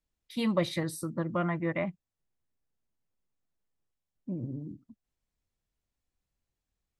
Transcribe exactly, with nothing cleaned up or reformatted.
Kim başarısızdır bana göre? Hmm,